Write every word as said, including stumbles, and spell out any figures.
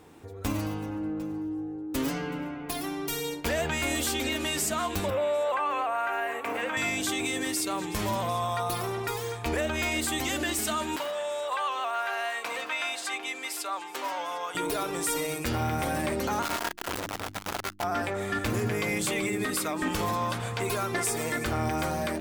Baby, you should give me some more. Baby, you should give me some more. Baby, you should give me some more. Baby, you should give me some more. You got me saying I, I, I. Baby, you should give me some more. You got me saying I.